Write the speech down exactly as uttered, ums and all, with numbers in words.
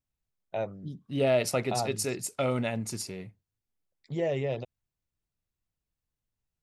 Um, Yeah, it's like it's it's and its own entity. yeah, yeah, no,